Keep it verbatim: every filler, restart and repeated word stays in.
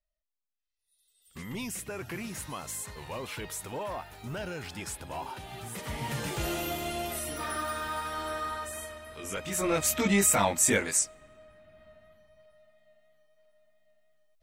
Мистер Крисмас. Волшебство на Рождество. Записано в студии Sound Service.